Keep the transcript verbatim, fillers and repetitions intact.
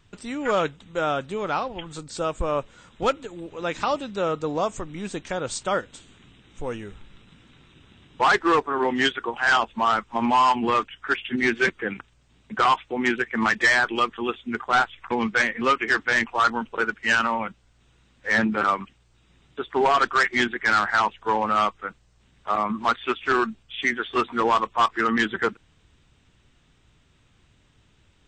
With you uh, uh, doing albums and stuff, uh, what like how did the the love for music kind of start for you? Well, I grew up in a real musical house. My my mom loved Christian music and gospel music, and my dad loved to listen to classical and Van, he loved to hear Van Cliburn play the piano, and and um, just a lot of great music in our house growing up. And um, my sister, she just listened to a lot of popular music.